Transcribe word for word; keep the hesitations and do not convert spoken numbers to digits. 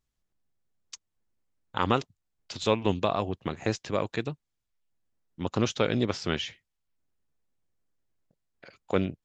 عملت تظلم بقى واتملحست بقى وكده. ما كانوش طايقيني بس ماشي. كنت